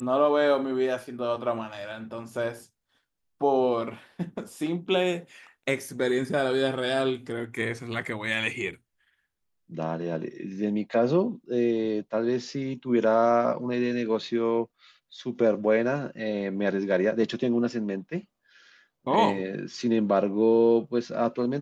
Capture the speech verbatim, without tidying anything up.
no lo veo mi vida haciendo de otra manera. Entonces, por simple experiencia de la vida real, creo que esa es la que voy a elegir. Dale, dale. En mi caso, eh, tal vez si tuviera una idea de negocio súper buena, eh, me arriesgaría. De hecho, tengo unas en mente. Oh, Eh, sin embargo, pues actualmente